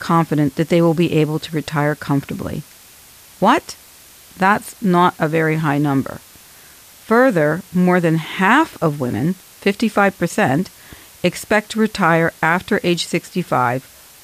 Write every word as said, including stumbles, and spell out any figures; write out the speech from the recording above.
confident that they will be able to retire comfortably. What? That's not a very high number. Further, more than half of women, fifty-five percent, expect to retire after age sixty-five